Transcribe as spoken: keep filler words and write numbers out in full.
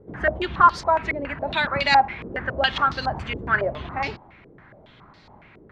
So a few pop squats are going to get the heart rate up, get the blood pumping. Let's do twenty of them, okay?